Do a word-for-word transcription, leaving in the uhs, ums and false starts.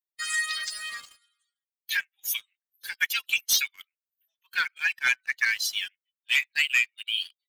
ท่านผู้ฟังข้าพเจ้าเก่งสอนผู้ประกาศรายการกระจายเสียงและในแรงมื้อนี้